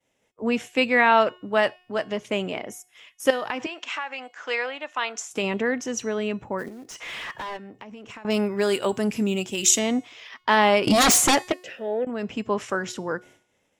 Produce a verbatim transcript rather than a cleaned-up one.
we figure out what what the thing is. So I think having clearly defined standards is really important. Um, I think having really open communication, uh, you set the tone when people first work